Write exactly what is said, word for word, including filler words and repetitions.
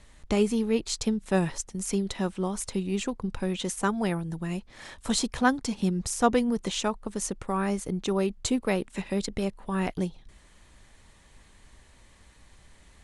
Daisy reached him first and seemed to have lost her usual composure somewhere on the way, for she clung to him, sobbing with the shock of a surprise and joy too great for her to bear quietly.